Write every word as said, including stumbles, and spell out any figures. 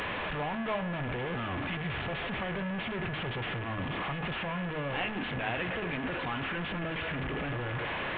Strong గా ఉందంటే ఇది ఫస్ట్ ఫైవ్ టెన్ మినిట్స్ లో తీసుకొచ్చేస్తాను. అంత స్ట్రాంగ్ అండ్ డైరెక్టర్ ఎంత కాన్ఫిడెన్స్ ఉండాలి స్క్రిప్ట్ పైన.